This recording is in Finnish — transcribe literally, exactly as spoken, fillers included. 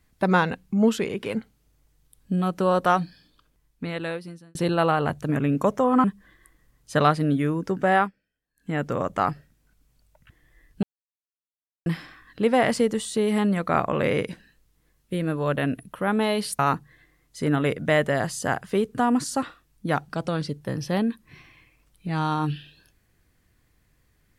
tämän musiikin? No tuota, minä löysin sen sillä lailla, että minä olin kotona, selasin YouTubea ja tuota, live-esitys siihen, joka oli viime vuoden Grammyista. Siinä oli B T S fiittaamassa ja katoin sitten sen. Ja